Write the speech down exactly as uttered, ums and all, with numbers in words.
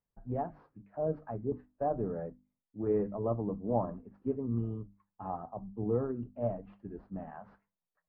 yes, because I did feather it with a level of one, it's giving me uh, a blurry edge to this mask.